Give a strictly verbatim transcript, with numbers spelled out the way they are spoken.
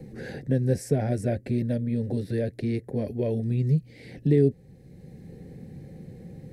na nasaha zake na miongozo yake kwa waumini. Leo